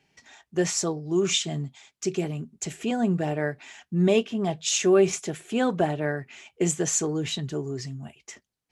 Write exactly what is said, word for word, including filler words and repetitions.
the solution to getting to feeling better. Making a choice to feel better is the solution to losing weight.